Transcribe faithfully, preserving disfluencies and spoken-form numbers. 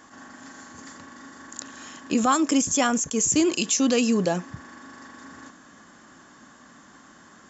иван крестьянский сын и чудо юдо